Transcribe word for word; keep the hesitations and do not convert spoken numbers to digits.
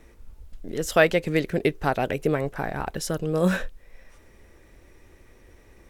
Jeg tror ikke, jeg kan vælge kun et par. Der er rigtig mange par, jeg har det sådan med.